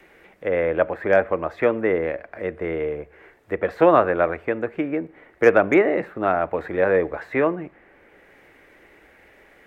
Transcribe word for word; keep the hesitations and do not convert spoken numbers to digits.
eh, la posibilidad de formación de, de, de personas de la región de O'Higgins, pero también es una posibilidad de educación